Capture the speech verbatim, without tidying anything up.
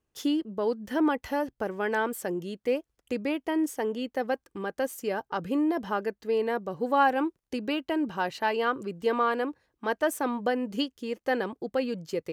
खी बौद्धमठ पर्वणां सङ्गीते टिबेटन् सङ्गीतवत् मतस्य अभिन्नभागत्वेन बहुवारं टिबेटन् भाषायां विद्यमानं मतसंबन्धि कीर्तनम् उपयुज्यते।